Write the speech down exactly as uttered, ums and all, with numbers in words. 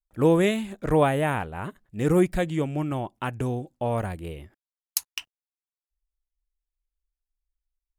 Rũĩ rwa Yala nĩ rũikagio mũno andũ orage.